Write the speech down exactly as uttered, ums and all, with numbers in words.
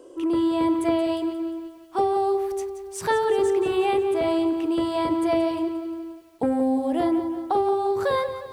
Knie en teen, hoofd, schouders, knie en teen, knie en teen. Oren, ogen,